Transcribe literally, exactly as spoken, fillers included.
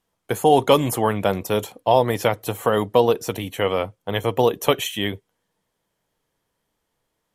Before guns were invented, armies had to throw bullets at each other, and if a bullet touched you...